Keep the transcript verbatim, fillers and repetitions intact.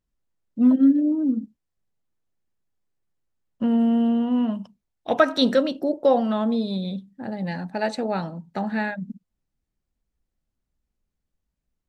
อืมอืมอ๋อปักกิ่งก็มีกู้กงเนาะมีอะไรนะพระราชวังต้องห้าม